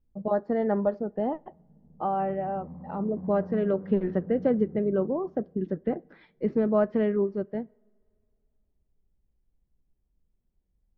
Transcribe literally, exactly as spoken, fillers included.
बहुत सारे नंबर्स होते हैं। और अ, हम लोग बहुत सारे लोग खेल सकते हैं, चाहे जितने भी लोग हो सब खेल सकते हैं। इसमें बहुत सारे रूल्स होते हैं।